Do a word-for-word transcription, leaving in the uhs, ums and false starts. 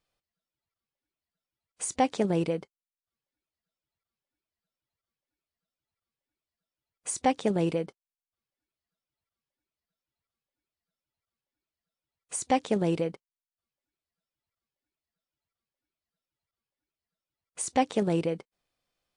speculated, speculated, speculated, speculated.